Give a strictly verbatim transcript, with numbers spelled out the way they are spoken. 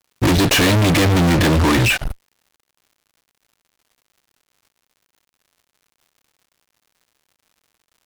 Bydd y trên ugain munud yn hwyr.